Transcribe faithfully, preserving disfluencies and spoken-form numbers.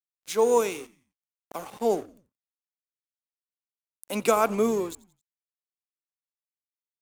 joy, our hope. And God moves